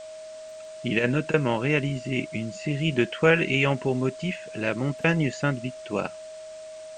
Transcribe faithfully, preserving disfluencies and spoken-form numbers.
Il a notamment réalisé une série de toiles ayant pour motif la montagne Sainte-Victoire.